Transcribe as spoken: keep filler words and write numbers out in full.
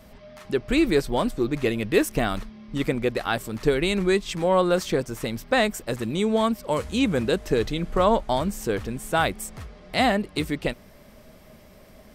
The previous ones will be getting a discount. You can get the iPhone thirteen, which more or less shares the same specs as the new ones, or even the thirteen Pro on certain sites. And if you can